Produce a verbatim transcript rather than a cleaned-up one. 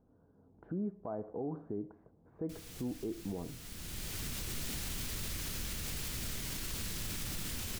three five zero six, six two eight one.